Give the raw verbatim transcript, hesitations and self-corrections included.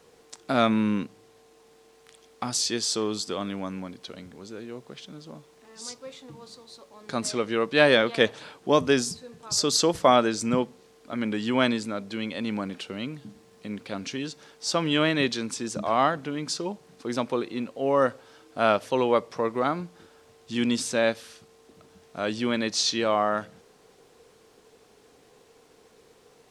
Um, are C S Os the only one monitoring? Was that your question as well? Uh, my question was also on Council of Europe. Yeah, yeah, okay. Yeah. Well, there's so so far there's no. I mean, the U N is not doing any monitoring in countries. Some U N agencies are doing so. For example, in our uh, follow-up program, UNICEF, uh, U N H C R,